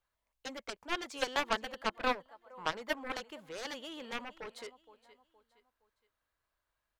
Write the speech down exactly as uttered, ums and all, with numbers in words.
இந்த டெக்னாலஜி எல்லாம் வந்ததுக்கு அப்புறம் மனித மூளைக்கு வேலையே இல்லாம போச்சு.